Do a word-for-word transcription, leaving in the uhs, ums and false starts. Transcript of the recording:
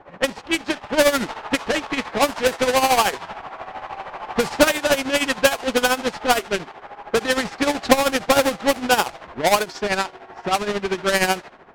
and skids it through to keep this contest alive. To say they needed that was an understatement, but there is still time if they were good enough. Right of centre, southern end of the ground.